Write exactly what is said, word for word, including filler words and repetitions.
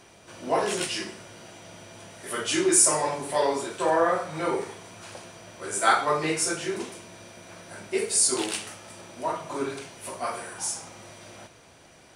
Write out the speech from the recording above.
What is a Jew? If a Jew is someone who follows the Torah, no. But is that what makes a Jew? And if so, what good for others?